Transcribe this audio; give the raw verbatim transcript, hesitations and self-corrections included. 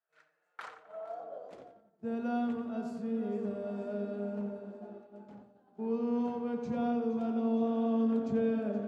دلم اسیره برو به کربلا که